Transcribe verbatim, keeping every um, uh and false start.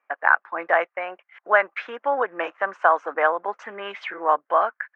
at that point, I think. When people would make themselves available to me through a book,